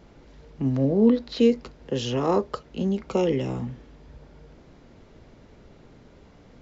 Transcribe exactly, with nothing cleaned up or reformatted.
мультик жак и николя